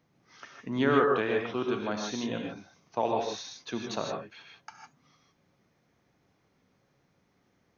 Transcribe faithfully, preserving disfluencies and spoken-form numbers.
In Europe, they include the Mycenium thallus tube type.